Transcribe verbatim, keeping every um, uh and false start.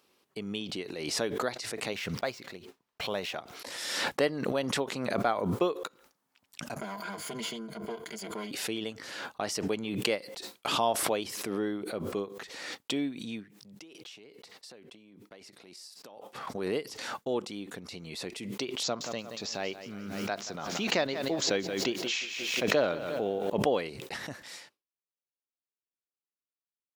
immediately. So gratification, basically pleasure. Then when talking about a book, about how finishing a book is a great feeling, I said when you get halfway through a book, do you ditch it? So do you basically stop with it, or do you continue? So to ditch something, to say, mm, that's enough. You can also ditch a girl or a boy.